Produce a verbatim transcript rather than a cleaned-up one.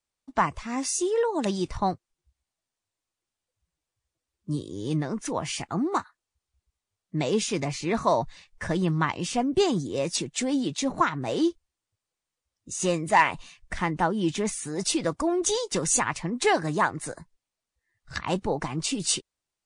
把它奚落了一通。你能做什么？没事的时候可以满山遍野去追一只画眉，现在看到一只死去的公鸡就吓成这个样子，还不敢去取